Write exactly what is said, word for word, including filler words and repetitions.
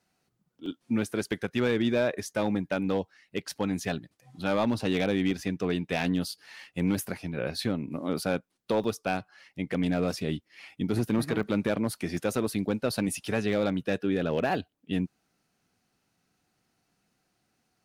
nuestra expectativa de vida está aumentando exponencialmente. O sea, vamos a llegar a vivir ciento veinte años en nuestra generación, ¿no? O sea, todo está encaminado hacia ahí. Entonces tenemos uh-huh. que replantearnos que si estás a los cincuenta, o sea, ni siquiera has llegado a la mitad de tu vida laboral. Y en